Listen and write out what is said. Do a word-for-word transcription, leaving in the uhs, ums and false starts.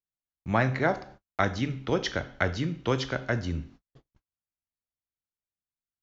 Майнкрафт один точка один точка один.